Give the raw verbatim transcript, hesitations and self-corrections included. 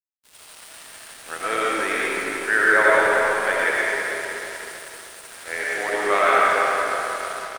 Remove the rear yellow, make it a forty-five